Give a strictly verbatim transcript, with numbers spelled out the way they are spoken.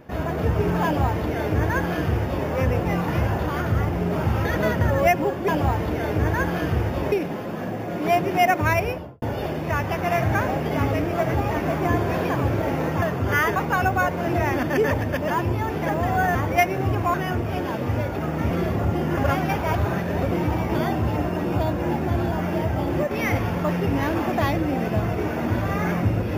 ये भूख है ना, ये भी मेरा भाई चाचा का लड़का, चाचा की लड़की, बहुत सालों बाद मिल रहा है। ये भी मुझे बहुत मैं उनको टाइम नहीं मिला।